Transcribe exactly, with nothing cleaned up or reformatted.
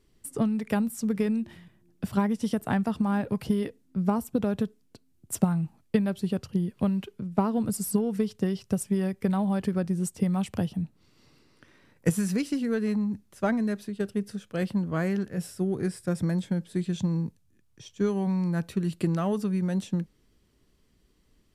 Und ganz zu Beginn frage ich dich jetzt einfach mal, okay, was bedeutet Zwang in der Psychiatrie und warum ist es so wichtig, dass wir genau heute über dieses Thema sprechen? Es ist wichtig, über den Zwang in der Psychiatrie zu sprechen, weil es so ist, dass Menschen mit psychischen Störungen natürlich genauso wie Menschen mit